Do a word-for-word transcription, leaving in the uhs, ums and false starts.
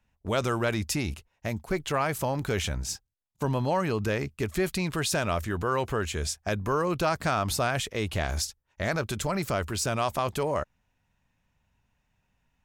weather-ready teak, and quick-dry foam cushions. For Memorial Day, get fifteen percent off your Burrow purchase at burrow.com slash ACAST and up to twenty-five percent off outdoor.